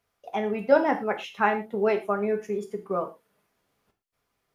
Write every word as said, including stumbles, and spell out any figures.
and we don't have much time to wait for new trees to grow.